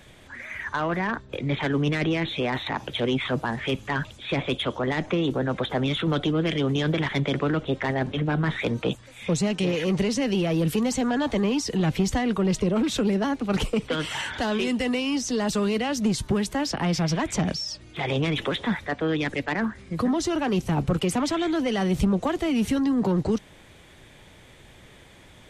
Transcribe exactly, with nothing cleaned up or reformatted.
Ahora en esa luminaria se asa chorizo, panceta, se hace chocolate y bueno, pues también es un motivo de reunión de la gente del pueblo, que cada vez va más gente. O sea que entre ese día y el fin de semana tenéis la fiesta del colesterol, Soledad, porque Total, también sí. tenéis las hogueras dispuestas a esas gachas. La leña dispuesta, está todo ya preparado. ¿Cómo se organiza? Porque estamos hablando de la decimocuarta edición de un concurso